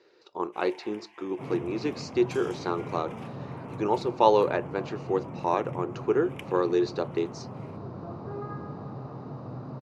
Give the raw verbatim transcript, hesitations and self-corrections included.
on iTunes, Google Play Music, Stitcher, or SoundCloud. You can also follow at Venture Forth Pod on Twitter for our latest updates.